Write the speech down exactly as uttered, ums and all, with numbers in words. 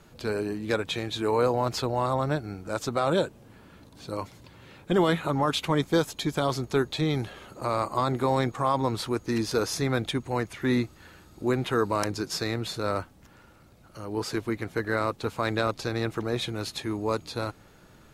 Uh, you got to change the oil once in a while in it, and that's about it. So anyway, on March twenty-fifth, two thousand thirteen, uh, ongoing problems with these uh, Siemens two point three wind turbines, it seems. Uh, uh, we'll see if we can figure out to find out any information as to what uh,